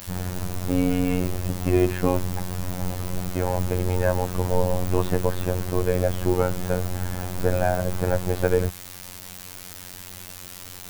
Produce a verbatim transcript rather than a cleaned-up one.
y dieciocho. Yo eliminamos como doce por ciento de las uvas de la, de las mesas de